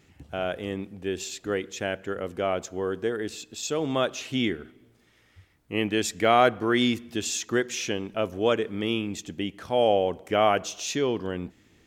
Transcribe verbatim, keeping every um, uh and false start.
uh, in this great chapter of God's Word. There is so much here in this God-breathed description of what it means to be called God's children.